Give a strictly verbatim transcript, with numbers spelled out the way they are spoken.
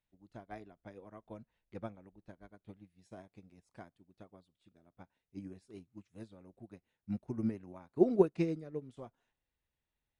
ukuthi akayi lapha eOregon ngebanga lokuthi akakathola ivisa yakhe ngesikhathi ukuthi akwazi ukujika lapha eU S A kujivezwa lokhu ke umkhulumeli wakhe ungweKenya lo mswa